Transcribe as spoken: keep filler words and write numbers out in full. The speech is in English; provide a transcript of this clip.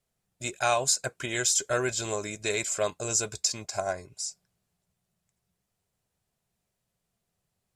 The Ouse appears to originally date from Elizabethan times.